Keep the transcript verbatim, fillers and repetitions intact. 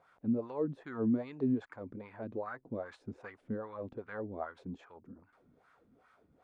And the lords who remained in his company had likewise to say farewell to their wives and children.